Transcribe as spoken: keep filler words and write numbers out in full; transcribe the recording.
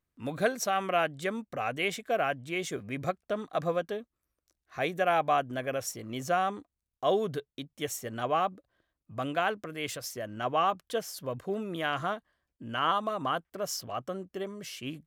मुघल्साम्राज्यं प्रादेशिकराज्येषु विभक्तम् अभवत्, हैदराबाद् नगरस्य निज़ाम्, औध् इत्यस्य नवाब्, बङ्गाल्प्रदेशस्य नवाब् च स्वभूम्याः नाममात्रस्वातन्त्र्यं शीघ्रं